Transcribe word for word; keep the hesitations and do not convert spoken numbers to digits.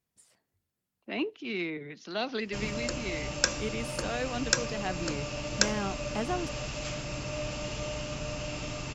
Thank you. It's lovely to be with you. It is so wonderful to have you. Now, as I was